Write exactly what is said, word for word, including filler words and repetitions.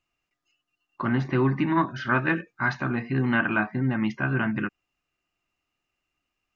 Con este último, Schroeder ha establecido una relación de amistad durante los años.